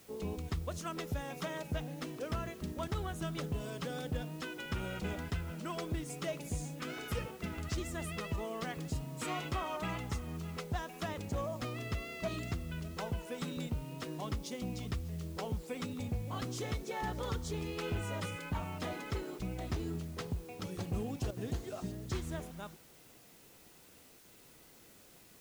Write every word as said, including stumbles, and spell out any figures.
What's wrong with fair, fair, fair? You're running, one who wants some, no mistakes. Jesus, not correct, so correct, perfect, oh, hey, unfailing, unchanging, unfailing, unchangeable Jesus. I thank you and you, but you know, Jesus, not